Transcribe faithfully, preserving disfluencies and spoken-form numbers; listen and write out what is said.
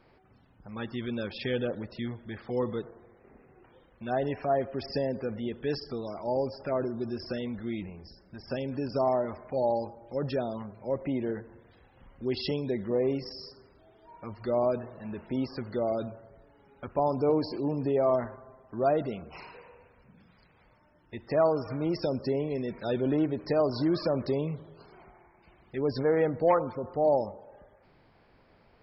I might even have shared that with you before, but ninety-five percent of the epistle are all started with the same greetings, the same desire of Paul or John or Peter, wishing the grace of God and the peace of God upon those whom they are writing. It tells me something, and it, I believe it tells you something. It was very important for Paul